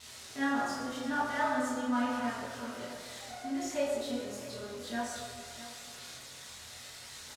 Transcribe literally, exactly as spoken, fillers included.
balance, but if she's not balanced, then you might have to flip it. In this case, the chicken scissors just